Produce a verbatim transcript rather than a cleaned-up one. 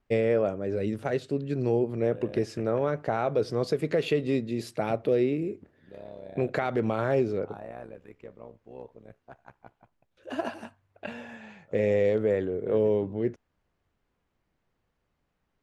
É, ué, mas aí faz tudo de novo, né? Porque senão acaba, senão você fica cheio de, de estátua aí, Não, não é, tem cabe que. mais, ué. Ah, é, né? Tem que quebrar um pouco, né? É, velho, Mas e ô, tu? muito